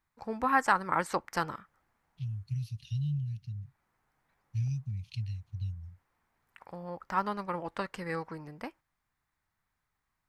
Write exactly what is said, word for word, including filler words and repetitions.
공부하지 않으면 알 수 없잖아. 어, 그래서 단어는 일단 외우고 있긴 해, 그 다음에. 어, 단어는 그럼 어떻게 외우고 있는데?